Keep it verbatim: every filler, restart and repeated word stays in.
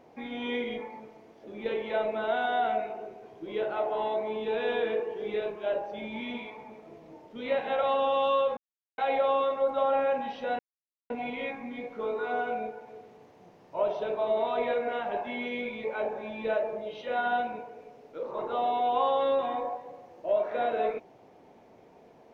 توی یمن، توی عوامیه، توی قطیع، توی عراق عیانو دارن شهید میکنن. عاشقای مهدی اذیت میشن. به خدا آخر